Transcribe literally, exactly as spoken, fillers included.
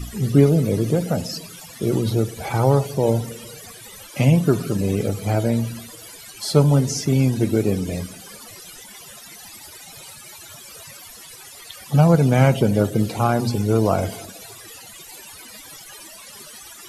really made a difference. It was a powerful anchor for me of having someone seeing the good in me. And I would imagine there have been times in your life